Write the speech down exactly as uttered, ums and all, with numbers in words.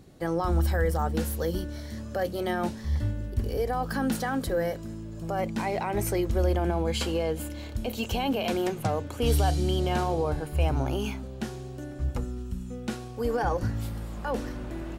along with hers, obviously. But, you know, it all comes down to it. But I honestly really don't know where she is. If you can get any info, please let me know or her family. We will. Oh,